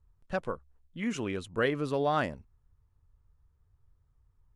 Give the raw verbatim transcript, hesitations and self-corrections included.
Pepper, usually as brave as a lion.